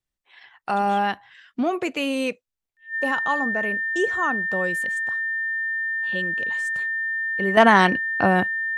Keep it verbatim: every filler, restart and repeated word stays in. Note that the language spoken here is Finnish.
Öö, mun piti tehdä alun perin ihan toisesta henkilöstä. Eli tänään öö,